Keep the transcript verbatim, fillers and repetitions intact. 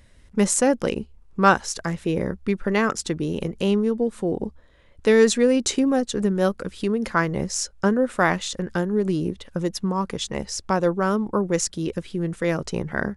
Miss Sedley must, I fear, be pronounced to be an amiable fool. There is really too much of the milk of human kindness, unrefreshed and unrelieved of its mawkishness by the rum or whiskey of human frailty in her.